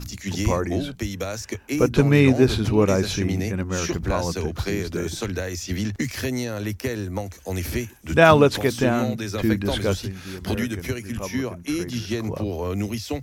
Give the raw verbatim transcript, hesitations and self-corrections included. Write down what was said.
au Pays Basque et But dans les Landes, tous les acheminés sur place auprès de soldats et civils ukrainiens, lesquels manquent en effet de tout, forcément désinfectants, mais aussi produits de puériculture et d'hygiène pour nourrissons.